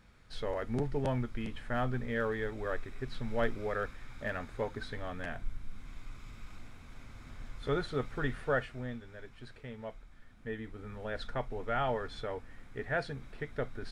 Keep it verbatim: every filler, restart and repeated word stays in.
So I moved along the beach, found an area where I could hit some white water, and I'm focusing on that. So this is a pretty fresh wind in that it just came up maybe within the last couple of hours, so it hasn't kicked up this